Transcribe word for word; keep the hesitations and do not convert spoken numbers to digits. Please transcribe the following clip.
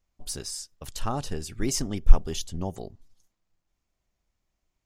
Synopsis of Tata's recently published novel.